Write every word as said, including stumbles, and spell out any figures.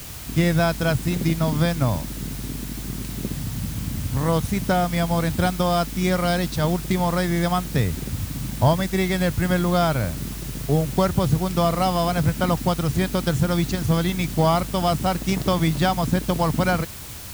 Queda Trascindi noveno. Rosita, mi amor, entrando a tierra derecha. Último Rey de Diamante. Omitrig en el primer lugar. Un cuerpo, segundo Arraba. Van a enfrentar los cuatrocientos. Tercero Vincenzo Bellini. Cuarto Bazar. Quinto Villamo. Sexto por fuera